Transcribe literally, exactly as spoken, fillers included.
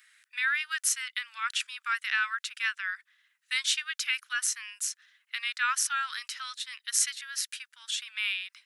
Mary would sit and watch me by the hour together. Then she would take lessons, and a docile, intelligent, assiduous pupil she made.